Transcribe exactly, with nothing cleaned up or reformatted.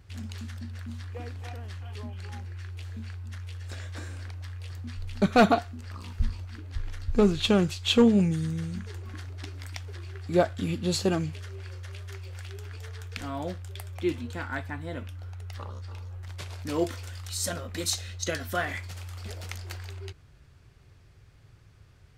Guys are trying to troll me. You got, you just hit him. No, dude, you can't. I can't hit him. Nope, you son of a bitch! Start a fire.